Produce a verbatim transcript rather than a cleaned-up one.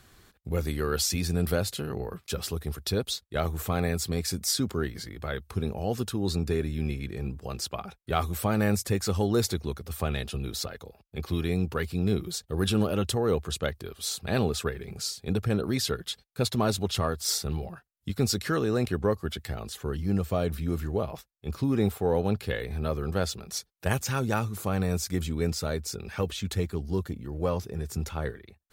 Whether you're a seasoned investor or just looking for tips, Yahoo Finance makes it super easy by putting all the tools and data you need in one spot. Yahoo Finance takes a holistic look at the financial news cycle, including breaking news, original editorial perspectives, analyst ratings, independent research, customizable charts, and more. You can securely link your brokerage accounts for a unified view of your wealth, including four oh one k and other investments. That's how Yahoo Finance gives you insights and helps you take a look at your wealth in its entirety.